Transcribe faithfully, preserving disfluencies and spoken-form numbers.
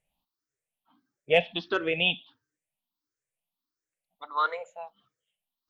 Yes, Mister Vineet. Good morning, sir.